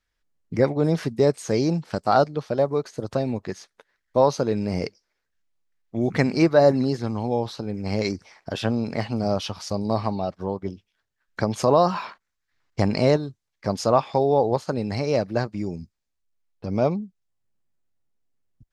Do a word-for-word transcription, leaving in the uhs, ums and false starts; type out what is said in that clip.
جاب جونين في الدقيقة تسعين فتعادلوا فلعبوا اكسترا تايم وكسب، فوصل النهائي. وكان ايه بقى الميزة ان هو وصل النهائي؟ عشان احنا شخصناها مع الراجل. كان صلاح كان قال كان صلاح هو وصل النهائي قبلها بيوم. تمام.